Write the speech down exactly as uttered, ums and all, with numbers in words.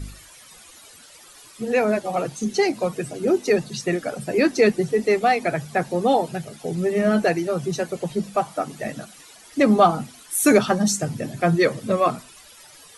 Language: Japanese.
でもなんかほら、ちっちゃい子ってさ、よちよちしてるからさ、よちよちしてて前から来た子の、なんかこう胸のあたりの T シャツをこう引っ張ったみたいな。でもまあ、すぐ離したみたいな感じよ。まあ、